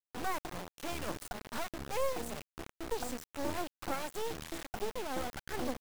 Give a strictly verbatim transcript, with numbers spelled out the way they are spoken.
volcanoes. Amazing! This is great, Rosie. Even though I'm under